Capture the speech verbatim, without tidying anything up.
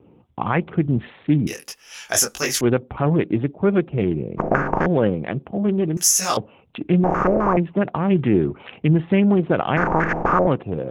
I couldn't see it as a place where the poet is equivocating, pulling, and pulling it himself in the same ways that I do, in the same ways that I approach politics.